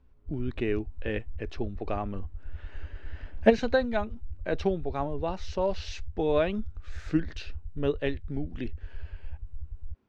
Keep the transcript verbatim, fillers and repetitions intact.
udgave af atomprogrammet. Altså dengang atomprogrammet var så sprængfyldt med alt muligt.